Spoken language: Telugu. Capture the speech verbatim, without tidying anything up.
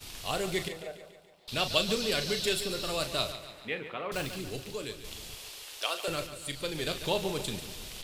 ఆరోగ్య కేంద్రానికి నా బంధువుని అడ్మిట్ చేసుకున్న తర్వాత నేను కలవడానికి ఒప్పుకోలేదు. దాంతో నాకు సిబ్బంది మీద కోపం వచ్చింది.